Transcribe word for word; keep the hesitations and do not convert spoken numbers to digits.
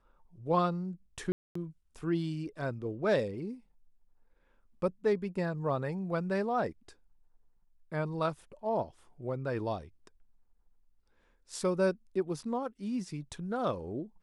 one, two, three, and away, but they began running when they liked, and left off when they liked, so that it was not easy to know